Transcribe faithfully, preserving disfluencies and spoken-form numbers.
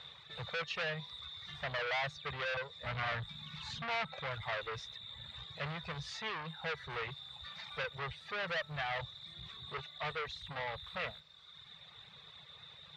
Okoche from our last video on our small corn harvest, and you can see, hopefully, that we're filled up now with other small plants.